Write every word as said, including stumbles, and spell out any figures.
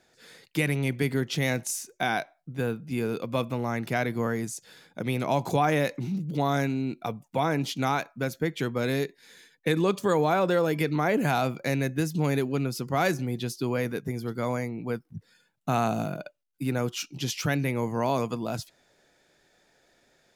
getting a bigger chance at the the above the line categories. I mean, All Quiet won a bunch, not Best Picture, but it it looked for a while there like it might have, and at this point, it wouldn't have surprised me just the way that things were going with, uh, you know, tr- just trending overall over the last.